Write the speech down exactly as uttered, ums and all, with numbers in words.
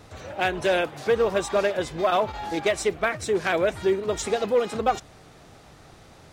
And uh, Biddle has got it as well. He gets it back to Howarth, who looks to get the ball into the box.